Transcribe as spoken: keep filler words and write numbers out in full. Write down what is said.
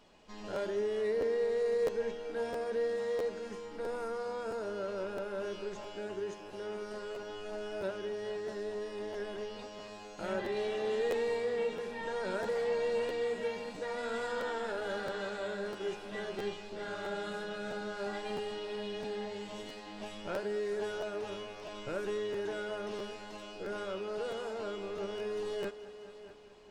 Hare Rama, Rama Rama, Hare